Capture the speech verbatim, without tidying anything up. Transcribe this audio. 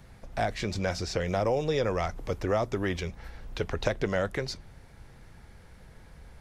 actions necessary, not only in Iraq, but throughout the region, to protect Americans,